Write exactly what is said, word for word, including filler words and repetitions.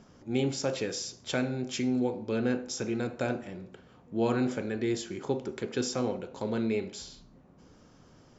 Names such as Chan Cheng Wah Bernard Selena Tan and Warren Fernandez We Hope to capture Some of The Common Names